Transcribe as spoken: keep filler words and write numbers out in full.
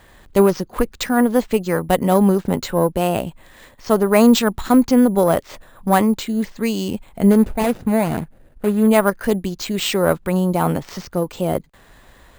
There was a quick turn of the figure, but no movement to obey. So the ranger pumped in the bullets, one, two, three, and then twice more, for you never could be too sure of bringing down the Cisco Kid.